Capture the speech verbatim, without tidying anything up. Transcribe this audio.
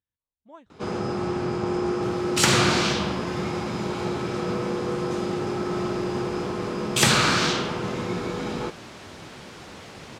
মই